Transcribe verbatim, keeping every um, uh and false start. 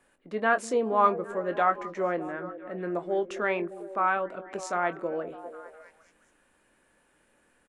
It did not seem long before the doctor joined them, and then the whole train filed up the side gully.